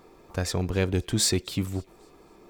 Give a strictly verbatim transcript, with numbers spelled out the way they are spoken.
bref, de tout ce qui vous